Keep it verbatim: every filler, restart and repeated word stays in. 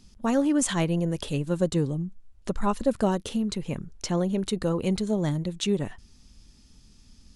While he was hiding in the cave of Adullam, the prophet of God came to him, telling him to go into the land of Judah.